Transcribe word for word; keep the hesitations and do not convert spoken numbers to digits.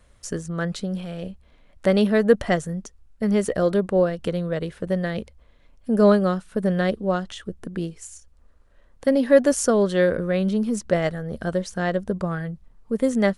horses munching hay. Then he heard the peasant and his elder boy getting ready for the night, and going off for the night watch with the beasts. Then he heard the soldier arranging his bed on the other side of the barn, with his nephew